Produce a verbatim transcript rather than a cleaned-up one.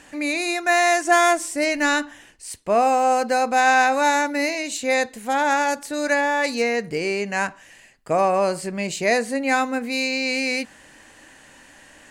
Mime za syna spodobała mi się twa córa jedyna, kozmy się z nią widz.